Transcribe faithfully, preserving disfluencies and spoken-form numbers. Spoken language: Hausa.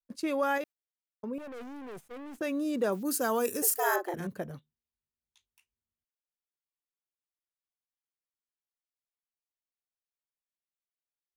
cewa samu yanayi mai sanyi-sanyi da busawar iska kaɗan-kaɗan.